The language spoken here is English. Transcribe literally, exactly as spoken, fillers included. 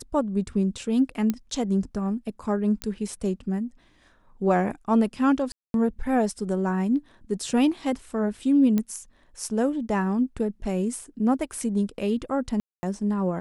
spot between Tring and Cheddington, according to his statement, where, on account of some repairs to the line, the train had for a few minutes slowed down to a pace not exceeding eight or ten miles an hour.